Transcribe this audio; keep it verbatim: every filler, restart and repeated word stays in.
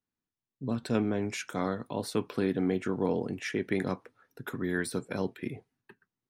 Lata Mangeshkar also played a major role in shaping up the careers of L. P.